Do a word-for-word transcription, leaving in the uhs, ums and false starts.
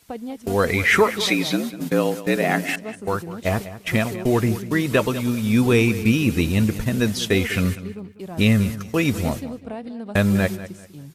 For a short season, Bill did actually work at Channel forty-three W U A B, the independent station in Cleveland. And